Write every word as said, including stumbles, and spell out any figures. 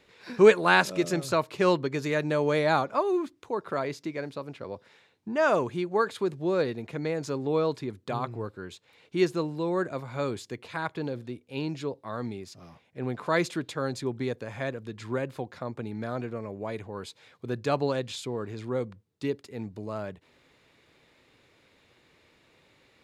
who at last gets himself killed because he had no way out. Oh, poor Christ, he got himself in trouble. No, he works with wood and commands the loyalty of dock mm. workers. He is the Lord of hosts, the captain of the angel armies. Oh. And when Christ returns, he will be at the head of the dreadful company, mounted on a white horse with a double-edged sword, his robe dipped in blood.